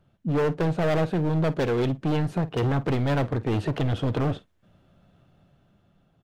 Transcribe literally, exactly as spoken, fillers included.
Yo pensaba la segunda, pero él piensa que es la primera porque dice que nosotros